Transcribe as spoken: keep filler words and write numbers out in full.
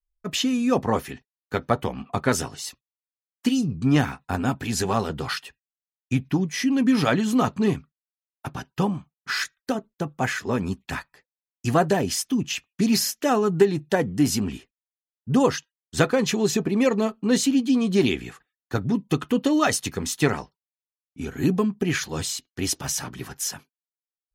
Вообще ее профиль, как потом оказалось. Три дня она призывала дождь. И тучи набежали знатные. А потом что-то пошло не так. И вода из туч перестала долетать до земли. Дождь заканчивался примерно на середине деревьев, как будто кто-то ластиком стирал. И рыбам пришлось приспосабливаться.